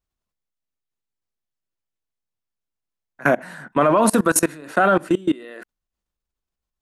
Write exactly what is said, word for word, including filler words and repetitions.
ما انا بوصف، بس في- فعلا في